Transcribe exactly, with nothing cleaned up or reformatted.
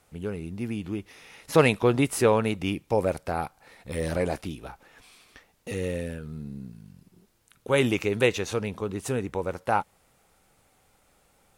milioni di individui sono in condizioni di povertà eh, relativa. Eh, quelli che invece sono in condizioni di povertà